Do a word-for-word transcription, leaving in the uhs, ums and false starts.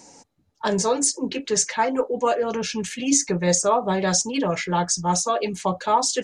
Ansonsten gibt es keine oberirdischen Fließgewässer, weil das Niederschlagswasser im verkarsteten